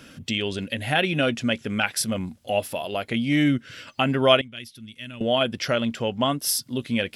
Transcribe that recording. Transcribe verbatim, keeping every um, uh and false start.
deals, and, and how do you know to make the maximum offer? Like, are you underwriting based on the N O I, the trailing twelve months, looking at a